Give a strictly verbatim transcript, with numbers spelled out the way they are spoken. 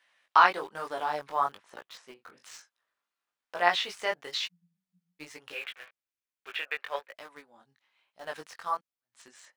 I don't know that I am fond of such secrets. But as she said this, she's engagement, which had been told to everyone, and of its consequences.